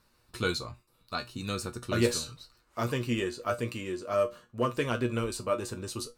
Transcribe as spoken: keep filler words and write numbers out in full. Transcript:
closer. Like he knows how to close uh, yes. films. I think he is. I think he is. Uh, one thing I did notice about this, and this was